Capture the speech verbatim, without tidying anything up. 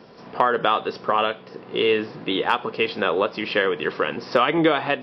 part about this product is the application that lets you share with your friends. So I can go ahead